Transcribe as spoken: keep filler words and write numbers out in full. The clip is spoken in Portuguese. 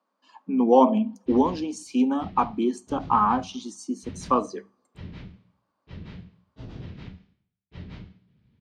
No homem, o anjo ensina à besta a arte de se satisfazer.